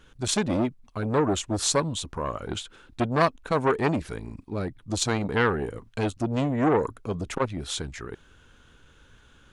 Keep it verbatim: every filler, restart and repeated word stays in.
The city, I noticed with some surprise, did not cover anything like the same area as the New York of the twentieth century.